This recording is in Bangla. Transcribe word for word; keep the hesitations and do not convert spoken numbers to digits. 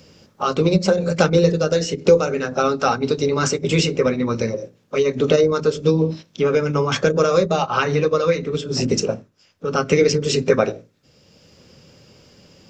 আহ তুমি কিন্তু স্যার তামিল এত তাড়াতাড়ি শিখতেও পারবে না, কারণ তা আমি তো তিন মাসে কিছুই শিখতে পারিনি বলতে গেলে। ওই এক দুটাই মাত্র শুধু কিভাবে আমার নমস্কার করা হয় বা হাই হ্যালো বলা হয় এটুকু শুধু শিখেছিলাম, তো তার থেকে বেশি কিছু শিখতে পারি।